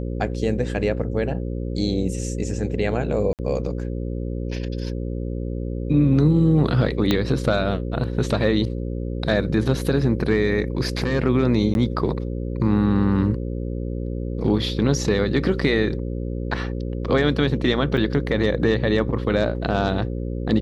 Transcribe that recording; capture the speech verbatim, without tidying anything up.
¿a quién dejaría por fuera y, y se sentiría mal o, o toca? No, ay, uy, eso está, está heavy. A ver, de esas tres entre usted, Rugron y Nico. Mm, uy, yo no sé, yo creo que... ah, obviamente me sentiría mal, pero yo creo que haría- dejaría por fuera a, a